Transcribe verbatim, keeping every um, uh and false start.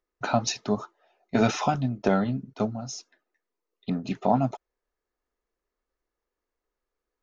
kam sie durch ihre Freundin Daryn Thomas in die Warner Bros.